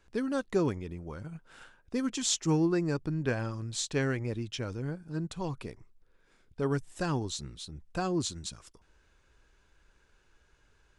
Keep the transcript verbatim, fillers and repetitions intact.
They were not going anywhere. They were just strolling up and down, staring at each other and talking. There were thousands and thousands of them.